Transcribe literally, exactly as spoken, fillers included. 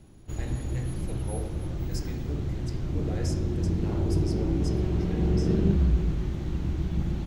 Ein Energieverbrauch, das Gehirn kann sich nur leisten, das Nahrungsversorgungsverständnis.